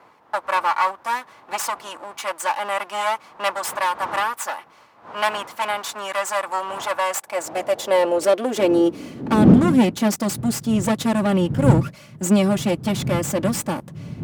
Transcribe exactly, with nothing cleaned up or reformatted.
Oprava auta, vysoký účet za energie nebo ztráta práce. Nemít finanční rezervu může vést ke zbytečnému zadlužení a dluhy často spustí začarovaný kruh, z něhož je těžké se dostat.